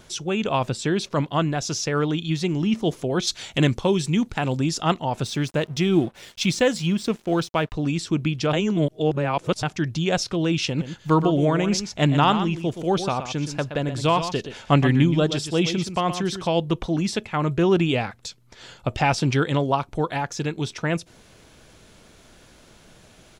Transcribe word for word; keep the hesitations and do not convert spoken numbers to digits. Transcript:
dissuade officers from unnecessarily using lethal force and impose new penalties on officers that do. She says use of force by police would be just after de-escalation, verbal warnings, and non-lethal force options have been exhausted under new legislation sponsors called the Police Accountability Act. A passenger in a Lockport accident was transported